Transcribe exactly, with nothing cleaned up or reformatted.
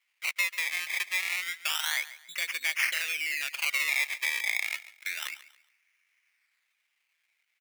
if there's an incident, but doesn't necessarily mean they're totally